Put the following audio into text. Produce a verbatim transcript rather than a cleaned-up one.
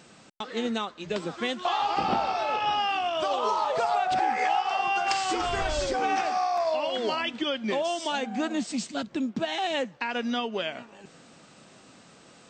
In and out, he does a fan. Oh! The K O! The oh my goodness! Oh my goodness, he slept him bad. Out of nowhere.